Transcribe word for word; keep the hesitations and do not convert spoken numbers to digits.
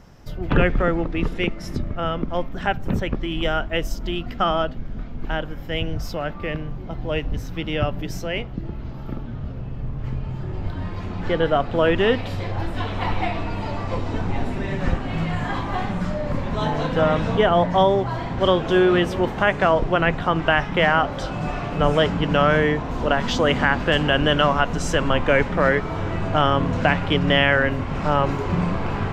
GoPro will be fixed. Um, I'll have to take the uh, S D card out of the thing so I can upload this video, obviously. Get it uploaded. And, um, yeah, I'll, I'll, what I'll do is we'll pack out when I come back out, and I'll let you know what actually happened, and then I'll have to send my GoPro um, back in there and um,